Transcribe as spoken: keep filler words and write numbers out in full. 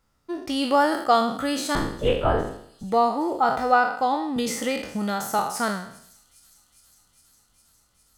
Table concretion एकल, बहु अथवा कम मिश्रित हुन सक्छन्।